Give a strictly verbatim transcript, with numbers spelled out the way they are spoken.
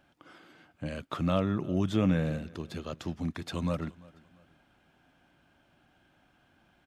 예, 그날 오전에 또 제가 두 분께 전화를